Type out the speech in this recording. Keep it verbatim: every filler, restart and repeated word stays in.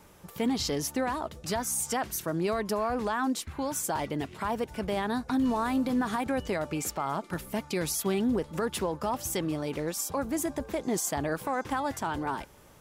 finishes throughout. Just steps from your door, lounge poolside in a private cabana, unwind in the hydrotherapy spa, perfect your swing with virtual golf simulators, or visit the fitness center for a Peloton ride.